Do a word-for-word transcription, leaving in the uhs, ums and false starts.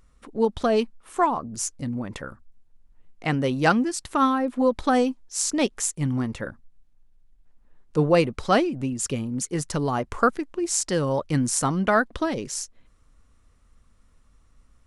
will play frogs in winter, and the youngest five will play snakes in winter. The way to play these games is to lie perfectly still in some dark place